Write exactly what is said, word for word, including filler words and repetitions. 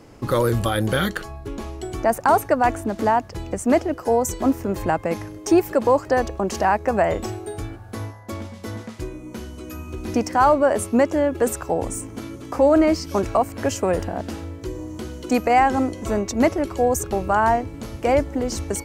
Go in Weinberg. Das ausgewachsene Blatt ist mittelgroß und fünflappig, tief gebuchtet und stark gewellt. Die Traube ist mittel bis groß, konig und oft geschultert. Die Beeren sind mittelgroß oval, gelblich bis